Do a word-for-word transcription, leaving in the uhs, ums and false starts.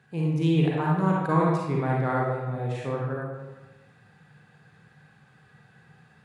Indeed, I'm not going to be my darling, I assure her.